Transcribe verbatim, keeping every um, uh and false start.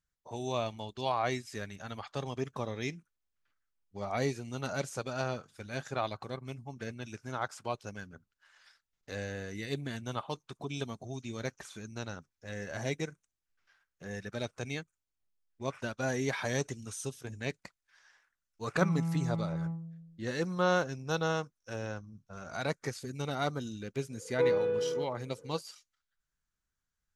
هو موضوع عايز، يعني انا محتار ما بين قرارين، وعايز ان انا ارسى بقى في الاخر على قرار منهم، لان الاتنين عكس بعض تماما. آه يا اما ان انا احط كل مجهودي واركز في ان انا آه اهاجر آه لبلد تانية، وابدا بقى ايه حياتي من الصفر هناك واكمل فيها بقى يعني. يا اما ان انا آم، آه، اركز في ان انا اعمل بيزنس يعني او مشروع هنا في مصر،